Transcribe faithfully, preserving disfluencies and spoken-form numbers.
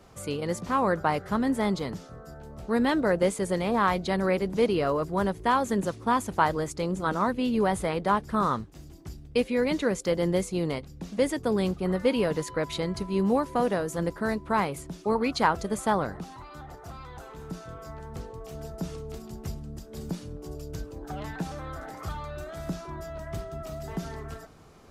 and is powered by a Cummins engine. Remember, this is an A I-generated video of one of thousands of classified listings on R V U S A dot com. If you're interested in this unit, visit the link in the video description to view more photos and the current price, or reach out to the seller.